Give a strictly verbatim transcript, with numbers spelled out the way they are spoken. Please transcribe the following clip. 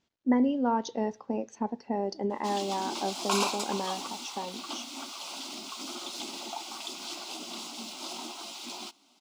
Many large earthquakes have occurred in the area of the Middle America Trench.